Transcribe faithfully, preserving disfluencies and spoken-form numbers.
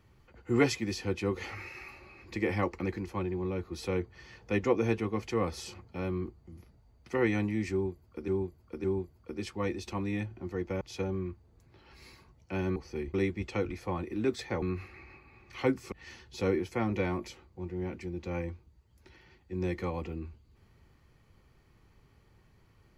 who rescued this hedgehog to get help, and they couldn't find anyone local, so they dropped the hedgehog off to us. Um, very unusual at the all at the all at this weight this time of the year, and very bad. Um, um, I believe be totally fine. It looks healthy, hopefully. So it was found out wandering out during the day in their garden.